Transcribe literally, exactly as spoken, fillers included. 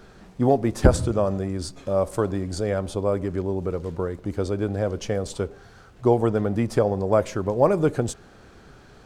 You won't be tested on these uh, for the exam, so that'll give you a little bit of a break because I didn't have a chance to go over them in detail in the lecture. But one of the cons